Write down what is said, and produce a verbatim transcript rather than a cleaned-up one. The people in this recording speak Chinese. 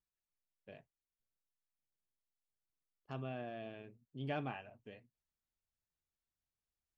对，他们应该买了，对。